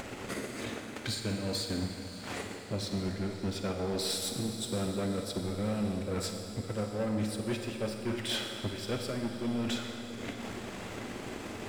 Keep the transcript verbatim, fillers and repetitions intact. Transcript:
ein bisschen aus dem, aus dem Bedürfnis heraus, zwar ein Sanger zu gehören und als in Paderborn nicht so richtig was gibt, habe ich selbst eingegründet.